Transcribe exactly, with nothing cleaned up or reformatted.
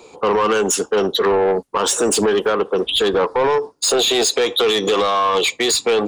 permanențe pentru asistență medicală pentru cei de acolo. Sunt și inspectorii de la șpiț